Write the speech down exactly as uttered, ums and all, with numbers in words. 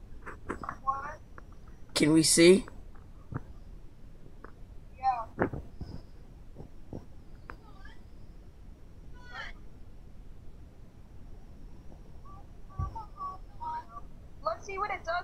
What? Can we see? Yeah. Let's see what it does.